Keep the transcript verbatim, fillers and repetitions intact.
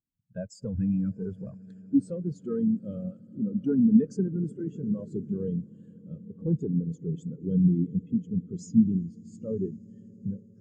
That's still hanging out there as well. We saw this during, uh, you know, during the Nixon administration and also during uh, the Clinton administration, that when the impeachment proceedings started, you know,